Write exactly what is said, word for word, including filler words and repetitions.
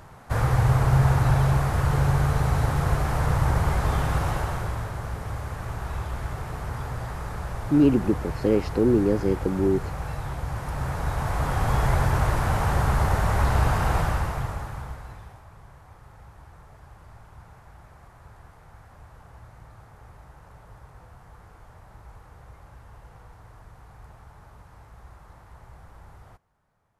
Не люблю представлять, что меня за это будет.